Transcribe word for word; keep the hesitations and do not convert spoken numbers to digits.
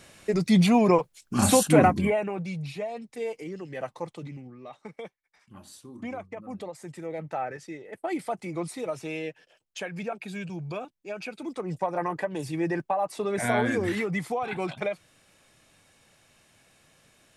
Edo, ti giuro, sotto era Assurdo. pieno di gente e io non mi ero accorto di nulla. Fino a Assurdo, che dai. appunto l'ho sentito cantare, sì. E poi infatti considera se c'è il video anche su YouTube e a un certo punto mi inquadrano anche a me, si vede il palazzo dove stavo Eh, io vedi. e io di fuori col telefo